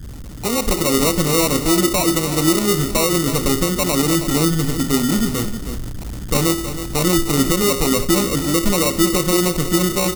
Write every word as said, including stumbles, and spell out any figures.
Con la Procuraduría de Nueva República y con el gobierno de los estados donde se presentan mayores incidencias de este tipo de ilícitos. Pone a disposición de la población el teléfono gratuito cero ochocientos